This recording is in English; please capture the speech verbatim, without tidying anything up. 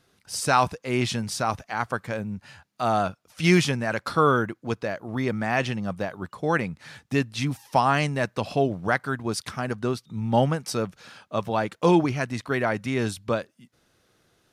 South Asian, South African uh, fusion that occurred with that reimagining of that recording. Did you find that the whole record was kind of those moments of of like, oh, we had these great ideas, but